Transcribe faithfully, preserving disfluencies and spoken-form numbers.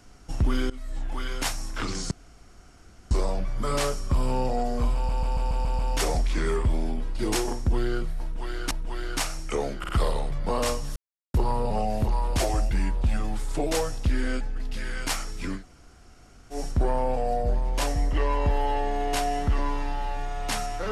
with, with, cause I'm at home. Don't care who you're with, with, with. Don't call my phone. Or did you forget? You were wrong.